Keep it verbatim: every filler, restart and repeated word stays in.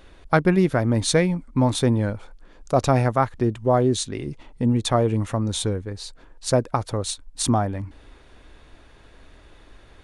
I believe I may say, Monseigneur, that I have acted wisely in retiring from the service, said Athos, smiling.